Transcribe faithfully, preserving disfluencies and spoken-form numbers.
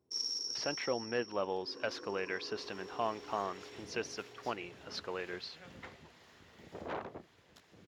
The central mid-levels escalator system in Hong Kong consists of twenty escalators.